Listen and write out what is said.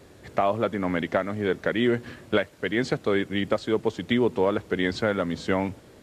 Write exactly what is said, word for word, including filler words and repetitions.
estados latinoamericanos y del Caribe. La experiencia hasta ahorita ha sido positiva, toda la experiencia de la misión